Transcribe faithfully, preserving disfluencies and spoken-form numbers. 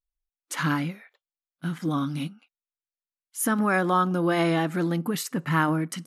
tired of longing. Somewhere along the way, I've relinquished the power to